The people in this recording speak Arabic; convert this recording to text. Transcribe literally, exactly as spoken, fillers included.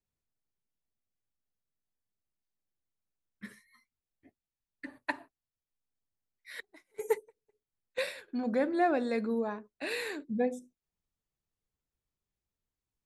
مجاملة والّا جوع؟ بس